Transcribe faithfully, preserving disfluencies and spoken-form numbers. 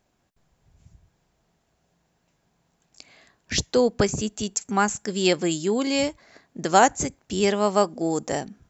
что посетить в москве в июле двадцать первого года